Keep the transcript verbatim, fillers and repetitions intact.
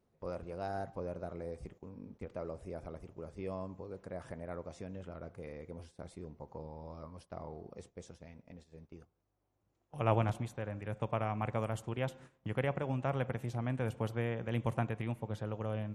poder llegar, poder darle cierta velocidad a la circulación, poder crear, generar ocasiones. La verdad que, que hemos sido un poco, hemos estado espesos en, en ese sentido. Hola, buenas, míster. En directo para Marcador Asturias. Yo quería preguntarle precisamente, después de, del importante triunfo que se logró en,